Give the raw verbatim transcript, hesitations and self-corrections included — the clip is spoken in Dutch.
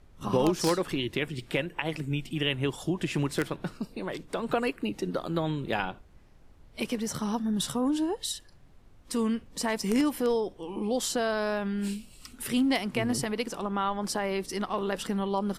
God. boos worden of geïrriteerd. Want je kent eigenlijk niet iedereen heel goed. Dus je moet een soort van... ja, maar dan kan ik niet. En dan, dan ja. Ik heb dit gehad met mijn schoonzus. Toen, zij heeft heel veel losse um, vrienden en kennissen mm-hmm. en weet ik het allemaal. Want zij heeft in allerlei verschillende landen